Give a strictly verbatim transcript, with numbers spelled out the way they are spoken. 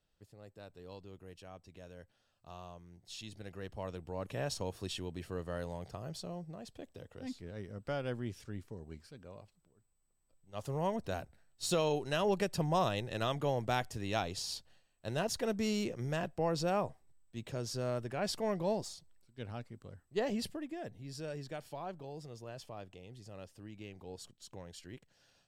everything like that. They all do a great job together. Um, she's been a great part of the broadcast. Hopefully she will be for a very long time. So nice pick there, Chris. Thank you. I, about every three, four weeks I go off the board. Nothing wrong with that. So now we'll get to mine, and I'm going back to the ice. And that's going to be Matt Barzal because uh, the guy's scoring goals. He's a good hockey player. Yeah, he's pretty good. He's uh, He's got five goals in his last five games. He's on a three-game goal scoring streak.